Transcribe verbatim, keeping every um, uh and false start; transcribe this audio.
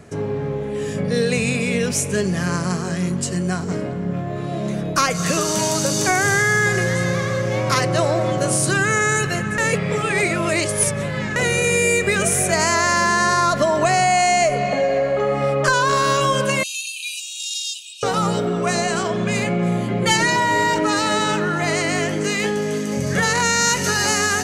Leaves the ninety-nine. I couldn't earn it, I don't deserve it. Take my wish, save yourself away. Oh, the overwhelming, never ending, reckless.